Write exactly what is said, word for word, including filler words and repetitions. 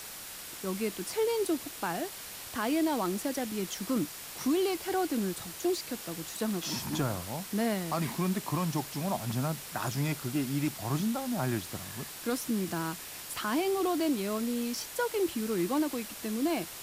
여기에 또 챌린저 폭발, 다이애나 왕사자비의 죽음, 구일일 테러 등을 적중시켰다고 주장하고 있습니다. 진짜요? 네. 아니 그런데 그런 적중은 언제나 나중에 그게 일이 벌어진 다음에 알려지더라고요. 그렇습니다. 사행으로 된 예언이 시적인 비유로 일관하고 있기 때문에